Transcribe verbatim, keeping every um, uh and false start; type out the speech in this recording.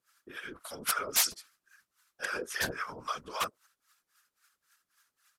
konferansı. Yani onlar Doğan